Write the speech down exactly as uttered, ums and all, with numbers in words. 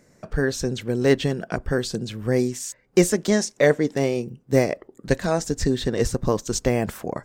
a person's religion, a person's race. It's against everything that the Constitution is supposed to stand for.